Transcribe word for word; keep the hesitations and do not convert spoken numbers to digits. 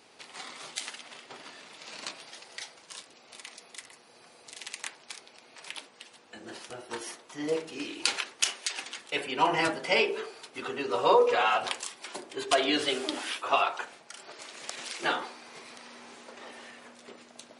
And this stuff is sticky. If you don't have the tape, you can do the whole job just by using caulk. Now,